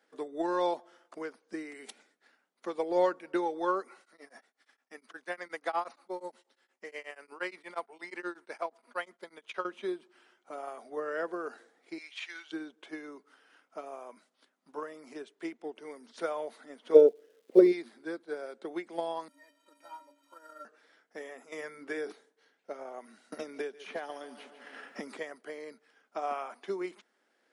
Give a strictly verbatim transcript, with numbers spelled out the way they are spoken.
the world with the, for the Lord to do a work in presenting the gospel and raising up leaders to help strengthen the churches uh, wherever he chooses to um, bring his people to himself. And so please, this, uh, the week-long extra time of prayer in this um, in this challenge and campaign. Uh, two weeks